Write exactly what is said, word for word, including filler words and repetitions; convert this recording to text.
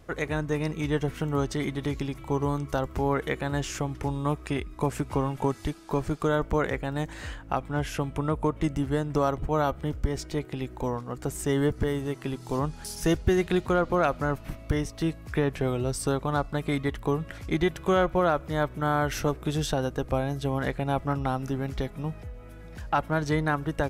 এখানে দেখেন edit option রয়েছে, এডিটে ক্লিক করুন। তারপর এখানে সম্পূর্ণ কপি করুন কোডটি। কপি করার পর এখানে আপনার সম্পূর্ণ কোডটি দিবেন। দেওয়ার পর আপনি পেজটে ক্লিক করুন, অর্থাৎ সেভে পেজে ক্লিক করুন। সেভ পেজে ক্লিক করার পর আপনার পেজটি ক্রিয়েট হয়ে গেল। সো এখন আপনাকে এডিট করুন। এডিট করার পর আপনি আপনার সব কিছু সাজাতে পারেন, যেমন এখানে আপনার নাম দিবেন টেকনো, আপনার যেই নামটি